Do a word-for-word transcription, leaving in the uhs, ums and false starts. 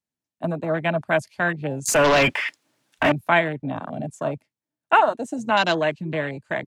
and that they were going to press charges. So, like, I'm fired now. And it's like, oh, this is not a legendary Craig